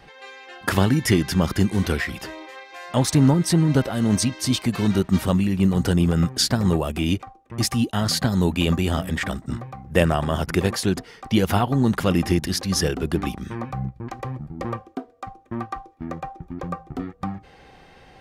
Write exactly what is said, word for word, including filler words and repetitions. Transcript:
Qualität macht den Unterschied. Aus dem neunzehnhunderteinundsiebzig gegründeten Familienunternehmen Stano A G ist die A-Stano GmbH entstanden. Der Name hat gewechselt, die Erfahrung und Qualität ist dieselbe geblieben.